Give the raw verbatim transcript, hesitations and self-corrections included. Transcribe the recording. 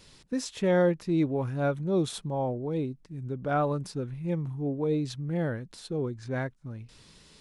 This charity will have no small weight in the balance of him who weighs merit so exactly.